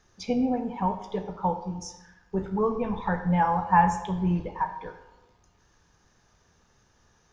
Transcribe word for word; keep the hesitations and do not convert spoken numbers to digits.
continuing health difficulties, with William Hartnell as the lead actor.